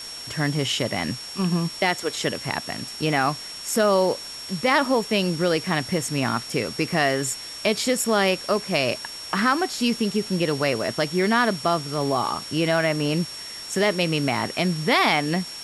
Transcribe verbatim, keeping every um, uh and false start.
turned his shit in. Mm-hmm. That's what should have happened, you know? So that whole thing really kind of pissed me off too, because it's just like, okay, how much do you think you can get away with? Like, you're not above the law, you know what I mean? So that made me mad. And then